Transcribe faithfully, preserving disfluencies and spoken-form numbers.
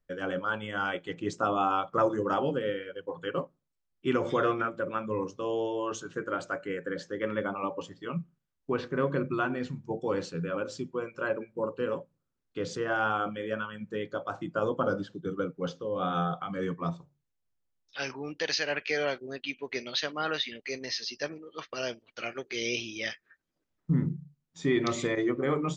de Alemania, y que aquí estaba Claudio Bravo de, de portero, y lo fueron alternando los dos, etcétera, hasta que Ter Stegen le ganó la posición. Pues creo que el plan es un poco ese, de a ver si pueden traer un portero que sea medianamente capacitado para discutirle el puesto a, a medio plazo. Algún tercer arquero, algún equipo que no sea malo, sino que necesita minutos para demostrar lo que es y ya. Sí, no sé, yo creo, no,